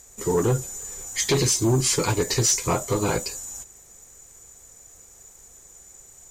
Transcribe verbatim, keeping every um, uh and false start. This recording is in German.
wurde, steht es nun für eine Testfahrt bereit.